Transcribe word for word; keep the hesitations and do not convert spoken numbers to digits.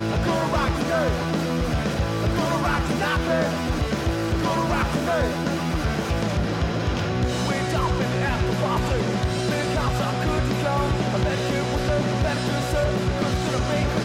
I'm gonna rock tonight. I'm gonna rock tonight, man. I'm gonna rock tonight. We're jumping at the party. The cops are good to go. I let you with them, let you serve. Cause gonna make a